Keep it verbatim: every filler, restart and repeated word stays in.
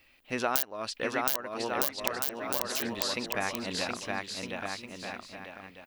His eye lost every particle of light, seemed to sink back and down, and back and down, and down.